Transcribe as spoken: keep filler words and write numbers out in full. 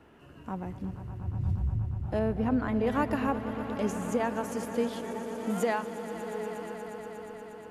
arbeiten. Äh, wir haben einen Lehrer gehabt, er ist sehr rassistisch, sehr